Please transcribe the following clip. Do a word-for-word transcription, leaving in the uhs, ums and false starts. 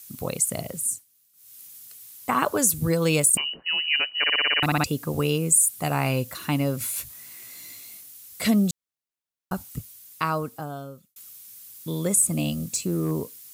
voices. That was really a my takeaways that I kind of conjured up out of listening to